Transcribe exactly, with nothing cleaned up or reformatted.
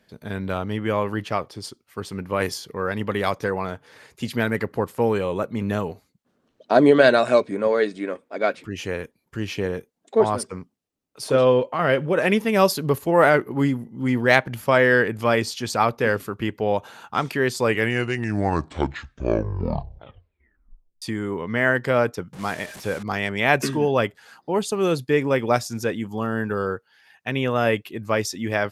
and uh, maybe I'll reach out to s- for some advice, or anybody out there want to teach me how to make a portfolio. Let me know. I'm your man. I'll help you. No worries, Gino. I got you. Appreciate it. Appreciate it. Of course, man. Awesome. So, all right. What? Anything else before I, we we rapid fire advice just out there for people? I'm curious, like anything you want to touch upon to America, to my to Miami Ad School. Like, what were some of those big like lessons that you've learned, or any like advice that you have